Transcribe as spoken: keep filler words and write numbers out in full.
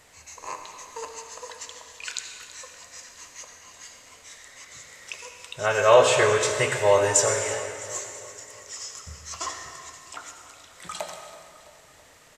Not at all sure what you think of all this, are you?